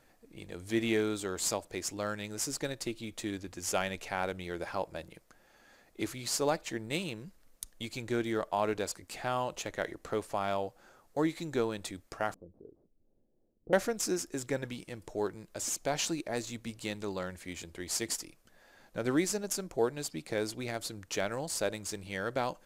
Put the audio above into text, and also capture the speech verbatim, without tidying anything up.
you know, videos or self-paced learning, this is going to take you to the Design Academy or the Help menu. If you select your name, you can go to your Autodesk account, check out your profile, or you can go into Preferences. Preferences is going to be important, especially as you begin to learn Fusion three sixty. Now the reason it's important is because we have some general settings in here about